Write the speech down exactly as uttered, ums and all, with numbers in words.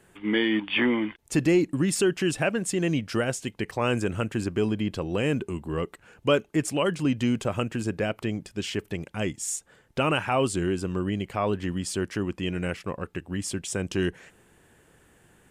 May, June. To date, researchers haven't seen any drastic declines in hunters' ability to land ugruk, but it's largely due to hunters adapting to the shifting ice. Donna Hauser is a marine ecology researcher with the International Arctic Research Center.